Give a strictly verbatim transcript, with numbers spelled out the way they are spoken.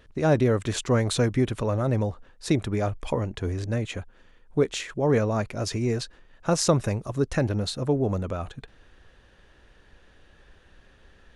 The idea of destroying so beautiful an animal seemed to be abhorrent to his nature, which, warrior-like as he is, has something of the tenderness of a woman about it.